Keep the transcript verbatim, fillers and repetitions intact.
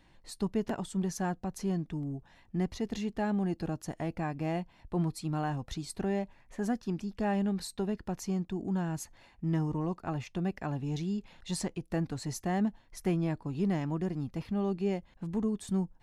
sto osmdesát pět pacientů. Nepřetržitá monitorace E K G pomocí malého přístroje se zatím týká jenom stovek pacientů u nás. Neurolog Aleš Tomek ale věří, že se i tento systém, stejně jako jiné moderní technologie, v budoucnu